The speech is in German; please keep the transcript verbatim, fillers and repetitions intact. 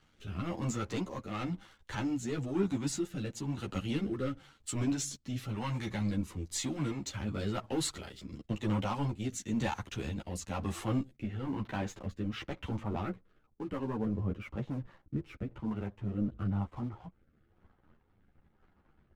Klar, unser Denkorgan kann sehr wohl gewisse Verletzungen reparieren oder zumindest die verloren gegangenen Funktionen teilweise ausgleichen. Und genau darum geht es in der aktuellen Ausgabe von Gehirn und Geist aus dem Spektrum Verlag. Und darüber wollen wir heute sprechen mit Spektrum-Redakteurin Anna von Hopp.